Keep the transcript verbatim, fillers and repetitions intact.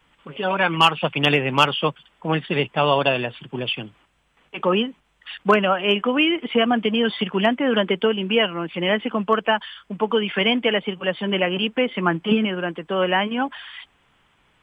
Porque ahora en marzo, a finales de marzo, ¿cómo es el estado ahora de la circulación? ¿El COVID? Bueno, el COVID se ha mantenido circulante durante todo el invierno. En general se comporta un poco diferente a la circulación de la gripe, se mantiene durante todo el año.